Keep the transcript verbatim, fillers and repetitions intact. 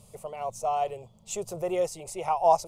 from outside and shoot some video so you can see how awesome